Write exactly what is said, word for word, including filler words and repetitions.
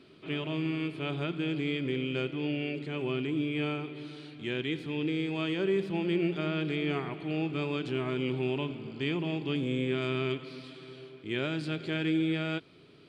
فهب لي من لدنك وليا يرثني ويرث من آل يعقوب واجعله رب رضيا. يا زكريا